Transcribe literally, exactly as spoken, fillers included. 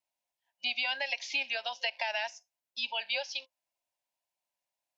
Vivió en el exilio dos décadas y volvió cinco